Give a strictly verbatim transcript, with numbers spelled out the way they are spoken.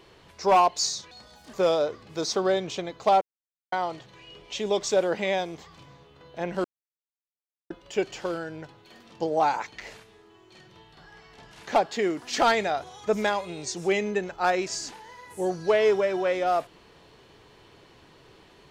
drops the the syringe and it clatters around. She looks at her hand and her to turn black. Cut to China, the mountains, wind and ice were way, way, way up.